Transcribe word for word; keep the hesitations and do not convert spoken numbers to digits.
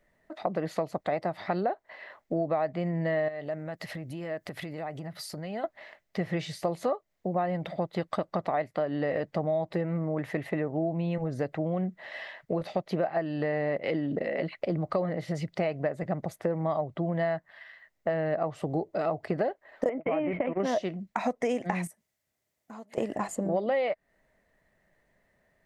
تحضّري الصلصة بتاعتها في حلة، وبعدين لمّا تفرديها تفردي العجينة في الصينية، تفرشي الصلصة، وبعدين تحطّي ق قطع الط ال الطماطم والفلفل الرومي والزيتون، وتحطّي بقى ال ال الح المكون الأساسي بتاعِك بقى إذا كان بسطرمة أو تونة آآ أو سجق أو كده، طب أنتِ إيه وبعدين شايفة ترُشّي ال أحُط إيه إمم. الأحسن؟ أحُط إيه الأحسن؟ والله